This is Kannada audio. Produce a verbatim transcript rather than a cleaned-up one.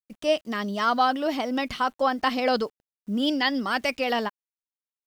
ಅದ್ಕೇ ನಾನ್ ಯಾವಾಗ್ಲೂ ಹೆಲ್ಮೆಟ್ ಹಾಕ್ಕೋ ಅಂತ ಹೇಳೋದು. ನೀನ್ ನನ್ ಮಾತೇ ಕೇಳಲ್ಲ.